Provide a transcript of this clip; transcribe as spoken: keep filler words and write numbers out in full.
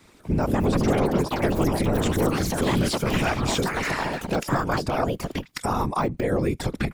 Nothing was enjoyable. Everything was work and film. That's not my style. Um, I barely took pictures.